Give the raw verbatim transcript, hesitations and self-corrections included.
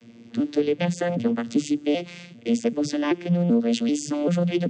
Toutes les personnes qui ont participé, et c'est pour cela que nous nous réjouissons aujourd'hui de